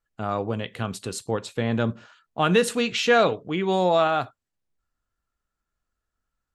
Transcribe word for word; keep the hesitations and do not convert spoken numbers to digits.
uh, when it comes to sports fandom. On this week's show, we will uh,